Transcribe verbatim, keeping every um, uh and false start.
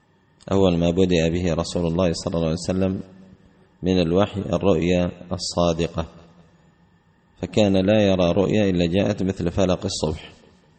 أول ما بدأ به رسول الله صلى الله عليه وسلم من الوحي الرؤيا الصادقة، فكان لا يرى رؤيا إلا جاءت مثل فلق الصبح.